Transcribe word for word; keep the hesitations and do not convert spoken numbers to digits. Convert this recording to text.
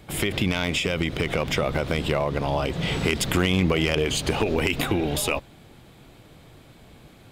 fifty-nine Chevy pickup truck I think y'all are gonna like. It's green, but yet it's still way cool. So